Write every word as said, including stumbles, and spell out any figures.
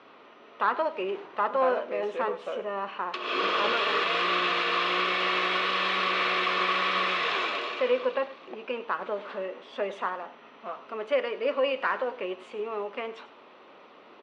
打到给打到脸上去了哈。即係你覺得已經打到佢碎晒啦。哦。咁啊，即係你你可以打多幾次，因為我驚